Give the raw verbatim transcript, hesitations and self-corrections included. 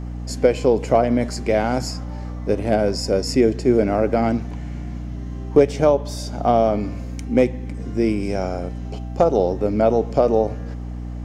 special trimix gas that has uh, C O two and argon, which helps um, make the uh, puddle, the metal puddle,